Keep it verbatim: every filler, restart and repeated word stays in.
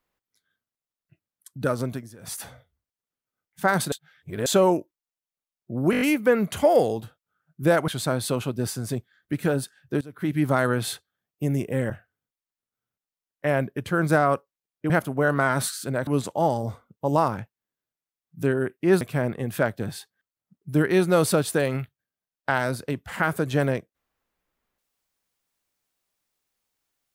doesn't exist. Fascinating. So we've been told that we exercise social distancing because there's a creepy virus in the air. And it turns out we have to wear masks, and that was all a lie. There is can infect us. There is no such thing as a pathogenic